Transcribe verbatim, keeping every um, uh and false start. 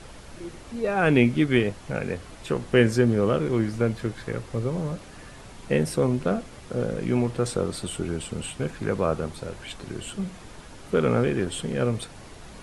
Yani gibi hani çok benzemiyorlar. O yüzden çok şey yapmadım ama en sonunda e, yumurta sarısı sürüyorsun üstüne. File badem serpiştiriyorsun. Fırına veriyorsun. Yarım saat.